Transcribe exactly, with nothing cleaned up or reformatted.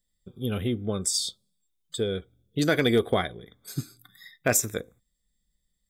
you know, he wants to, he's not going to go quietly. That's the thing.